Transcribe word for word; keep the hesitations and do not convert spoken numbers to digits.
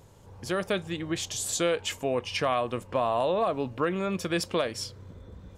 Is there a thread that you wish to search for, child of Baal? I will bring them to this place.